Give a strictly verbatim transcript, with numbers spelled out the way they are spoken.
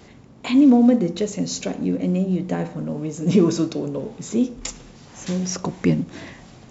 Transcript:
Any moment they just can strike you and then you die for no reason. You also don't know. You see? So Scorpion.